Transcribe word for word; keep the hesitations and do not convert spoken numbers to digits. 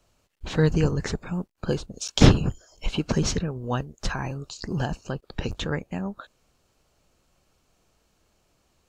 For the elixir prompt, placement is key. If you place it in one tile left, like the picture right now,